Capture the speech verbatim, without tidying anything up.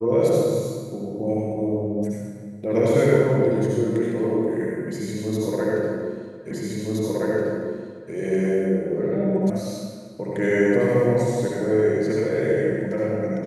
dudas o con, la verdad estoy de acuerdo contigo, siento que todo lo que me estás diciendo es correcto, estás diciendo es correcto. Eh, veremos más, porque de todas formas se puede, se puede encontrar